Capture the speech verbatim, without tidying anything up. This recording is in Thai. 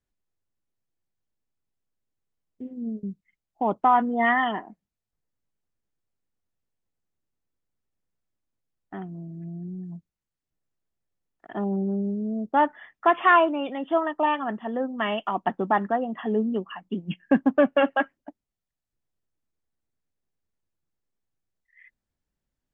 อืมโหตอนเนี้ยอ่า เออก็ก็ใช่ในในช่วงแรกๆอะมันทะลึ่งไหมอ๋อปัจจุบันก็ยังทะลึ่งอยู่ค่ะจริง